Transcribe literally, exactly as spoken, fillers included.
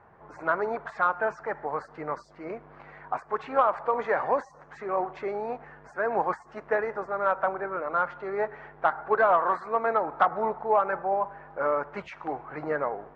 znamení přátelské pohostinnosti a spočívá v tom, že host při loučení svému hostiteli, to znamená tam, kde byl na návštěvě, tak podal rozlomenou tabulku anebo e, tyčku hliněnou.